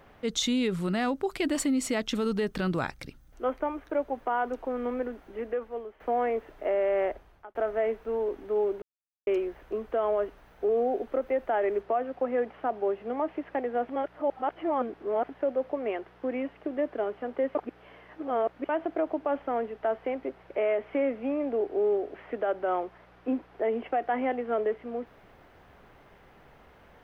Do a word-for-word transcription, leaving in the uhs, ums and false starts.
Efetivo, né? O porquê dessa iniciativa do Detran do Acre? Nós estamos preocupados com o número de devoluções é, através do, do, do Correios. Então, o, o proprietário ele pode ocorrer o dessabojo numa fiscalização, nós roubamos o seu documento. Por isso que o Detran se antecipa. Com essa preocupação de estar sempre é, servindo o cidadão, a gente vai estar realizando esse